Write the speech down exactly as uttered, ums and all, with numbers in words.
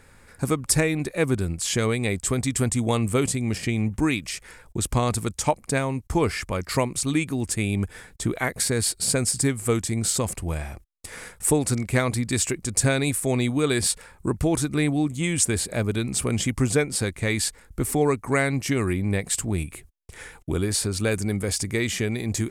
have obtained evidence showing a twenty twenty-one voting machine breach was part of a top-down push by Trump's legal team to access sensitive voting software. Fulton County District Attorney Fani Willis reportedly will use this evidence when she presents her case before a grand jury next week. Willis has led an investigation into